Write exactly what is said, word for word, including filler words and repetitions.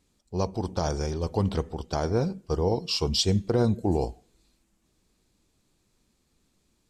La portada i la contraportada, però, són sempre en color.